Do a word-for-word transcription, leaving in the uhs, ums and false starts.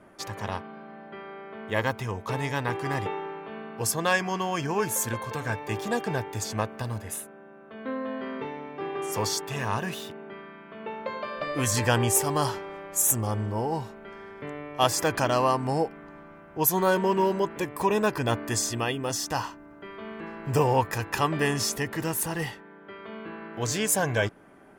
したから、やがてお金がなくなり、お供え物を用意することができなくなってしまったのです。そしてある日、氏神様、すまんのう。明日からはもうお供え物を持ってこれなくなってしまいました。どうか勘弁してくだされ。おじいさんが